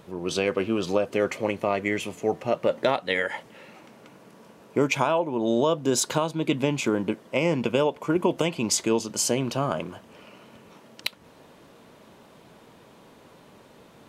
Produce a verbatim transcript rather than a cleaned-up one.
or was there, but he was left there twenty-five years before Putt-Putt got there. Your child will love this cosmic adventure and, de and develop critical thinking skills at the same time.